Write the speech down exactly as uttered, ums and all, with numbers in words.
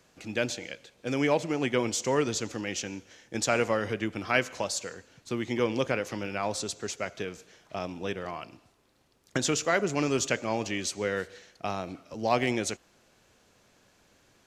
condensing it. And then we ultimately go and store this information inside of our Hadoop and Hive cluster so we can go and look at it from an analysis perspective um, later on. And so Scribe is one of those technologies where um, logging is a